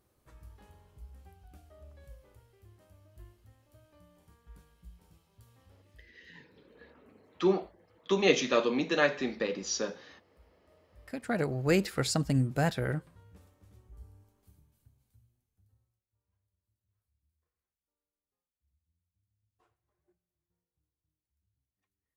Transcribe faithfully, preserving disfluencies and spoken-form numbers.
Tu, tu mi hai citato Midnight in Paris. Could try to wait for something better.